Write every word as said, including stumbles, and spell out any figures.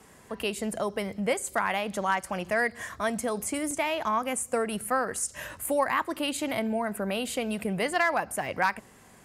Applications open this Friday, July twenty-third, until Tuesday, August thirty-first. For application and more information, you can visit our website, Rocket